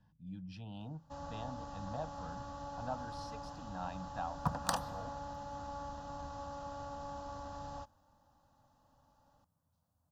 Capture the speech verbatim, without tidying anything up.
Eugene, Bend, and Medford, another sixty-nine thousand households.